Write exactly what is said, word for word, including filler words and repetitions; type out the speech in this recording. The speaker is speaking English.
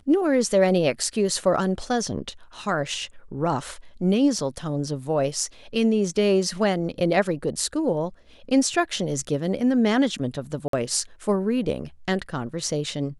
Nor is there any excuse for unpleasant, harsh, rough, nasal tones of voice in these days when, in every good school, instruction is given in the management of the voice for reading and conversation.